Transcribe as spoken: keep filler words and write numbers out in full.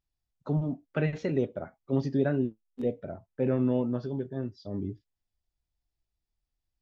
como parece lepra, como si tuvieran lepra, pero no, no se convierten en zombies.